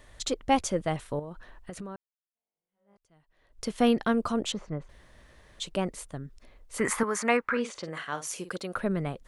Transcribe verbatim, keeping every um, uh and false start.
It better, therefore, as Margaret letter, to feign unconsciousness against them, since there was no priest in the house who could incriminate them.